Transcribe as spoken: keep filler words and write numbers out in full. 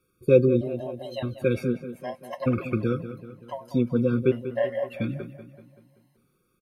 再度以赛事取得季国家杯权。